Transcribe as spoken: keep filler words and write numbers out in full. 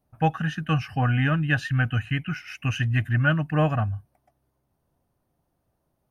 απόκριση των σχολείων για συμμετοχή τους στο συγκεκριμένο πρόγραμμα.